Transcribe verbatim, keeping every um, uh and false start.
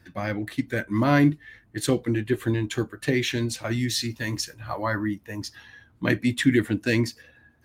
the Bible. Keep that in mind. It's open to different interpretations. How you see things and how I read things might be two different things.